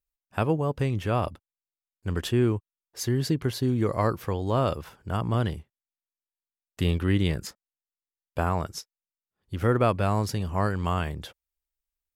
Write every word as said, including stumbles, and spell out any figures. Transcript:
have a well-paying job. Number two, seriously pursue your art for love, not money. The ingredients. Balance. You've heard about balancing heart and mind.